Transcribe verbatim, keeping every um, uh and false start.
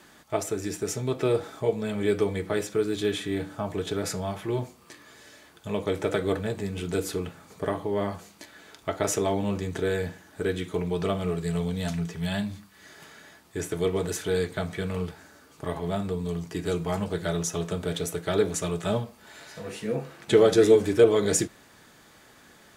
Astăzi este sâmbătă, opt noiembrie două mii paisprezece și am plăcerea să mă aflu în localitatea Gornet din județul Prahova, acasă la unul dintre regii columbodramelor din România în ultimii ani. Este vorba despre campionul prahovean, domnul Titel Banu, pe care îl salutăm pe această cale. Vă salutăm! Salut și eu! Ce faceți, domnul Titel? V-am găsit